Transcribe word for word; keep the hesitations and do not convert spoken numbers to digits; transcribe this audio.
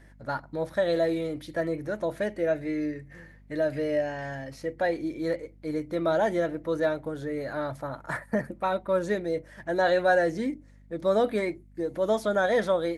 Bah, mon frère, il a eu une petite anecdote. En fait, il avait, il avait, euh, je sais pas, il, il- il était malade. Il avait posé un congé, un- enfin, pas un congé, mais un arrêt maladie. Mais pendant que, que- pendant son arrêt, genre,